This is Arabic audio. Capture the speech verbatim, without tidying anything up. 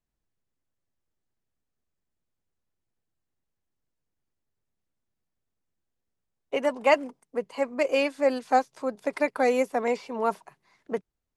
ايه ده بجد؟ بتحب ايه في الفاست فود؟ فكرة كويسة، ماشي موافقة.